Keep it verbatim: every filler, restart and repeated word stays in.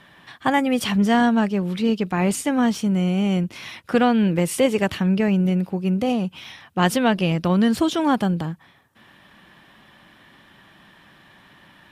하나님이 잠잠하게 우리에게 말씀하시는 그런 메시지가 담겨 있는 곡인데 마지막에 너는 소중하단다.